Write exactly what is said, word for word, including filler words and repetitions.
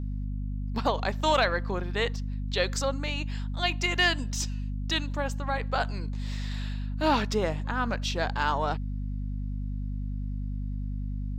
Well, I thought I recorded it. Joke's on me. I didn't. Didn't press the right button. Oh dear, amateur hour.